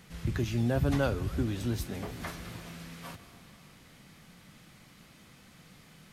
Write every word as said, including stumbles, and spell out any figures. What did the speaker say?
because you never know who is listening.